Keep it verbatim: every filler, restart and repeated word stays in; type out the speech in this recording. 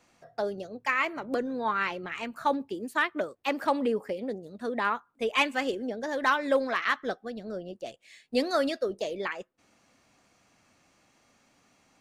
từ những cái mà bên ngoài mà em không kiểm soát được, em không điều khiển được những thứ đó, thì em phải hiểu những cái thứ đó luôn là áp lực với những người như chị. Những người như tụi chị lại